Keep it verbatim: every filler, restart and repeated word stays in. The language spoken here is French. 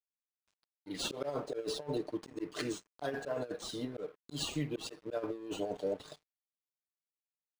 Il serait intéressant d'écouter des prises alternatives issues de cette merveilleuse rencontre.